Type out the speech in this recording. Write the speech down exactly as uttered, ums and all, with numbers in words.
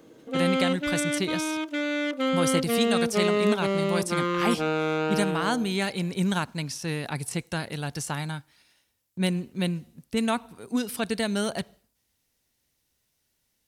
hvordan I gerne vil præsenteres. Hvor jeg sagde, det er fint nok at tale om indretning, hvor jeg tænker, ej, I er da meget mere end indretningsarkitekter eller designere. Men, men det er nok ud fra det der med, at